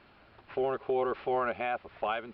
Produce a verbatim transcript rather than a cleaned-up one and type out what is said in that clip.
four and a quarter, four and a half, a five and